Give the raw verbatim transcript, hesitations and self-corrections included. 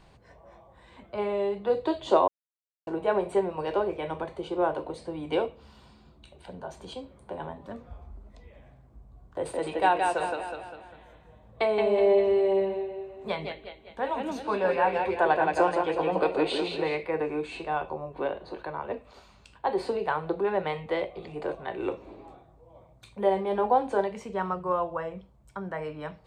E detto ciò, salutiamo insieme i mogatori che hanno partecipato a questo video, fantastici, veramente, testa di cazzo. E niente, per non spoilerare tutta la canzone che comunque poi uscirà, che credo che uscirà comunque sul canale, adesso vi canto brevemente il ritornello della mia nuova canzone che si chiama Go Away, andare via.